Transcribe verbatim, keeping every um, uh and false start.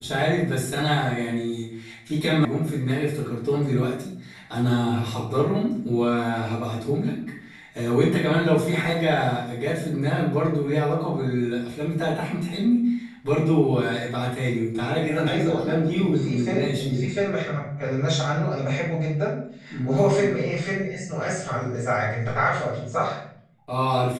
مش عارف، بس انا يعني في كام جم في دماغي افتكرتهم دلوقتي. انا هحضرهم وهبعتهم لك. آه، وانت كمان لو في حاجة جت في دماغك برضو ليها علاقة بالافلام بتاعت احمد حلمي، برضو آه، ابعتها لي وتعالى كده نشوف عايز اقول الافلام لك دي ان في فيلم ونناقش ان في فيها. فيلم احنا ما اتكلمناش عنه، انا بحبه جدا. وهو مين فيلم هو؟ ايه؟ فيلم اسمه اسف على الازعاج. انت عارفه اكيد، صح؟ اه عارف.